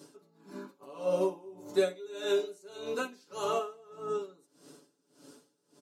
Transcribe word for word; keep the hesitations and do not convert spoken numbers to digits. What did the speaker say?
auf der glänzenden Straße.